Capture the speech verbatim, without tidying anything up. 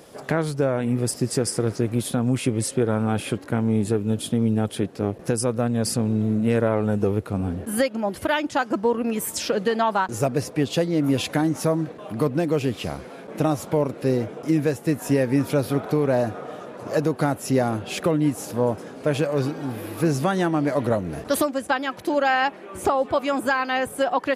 Każda inwestycja strategiczna musi być wspierana środkami zewnętrznymi, inaczej to te zadania są nierealne do wykonania. Zygmunt Frańczak, burmistrz Dynowa. Zabezpieczenie mieszkańcom godnego życia. Transporty, inwestycje w infrastrukturę, edukacja, szkolnictwo. Także wyzwania mamy ogromne. To są wyzwania, które są powiązane z okresem